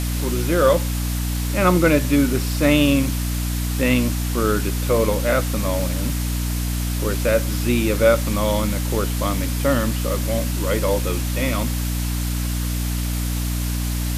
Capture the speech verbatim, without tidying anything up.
equal to zero. And I'm going to do the same thing for the total ethanol in. Of course, that's Z of ethanol in the corresponding term, so I won't write all those down.